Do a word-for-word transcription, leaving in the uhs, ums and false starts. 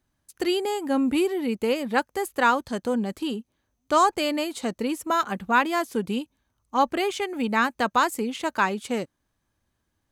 સ્ત્રીને ગંભીર રીતે રક્તસ્રાવ થતો નથી, તો તેને છત્રીસમા અઠવાડિયા સુધી ઓપરેશન વિના તપાસી શકાય છે.